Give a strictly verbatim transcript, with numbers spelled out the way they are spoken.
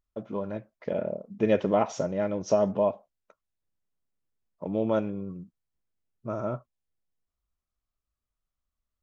قبله هناك آه، الدنيا تبقى احسن يعني ونساعد بعض عموما. اها.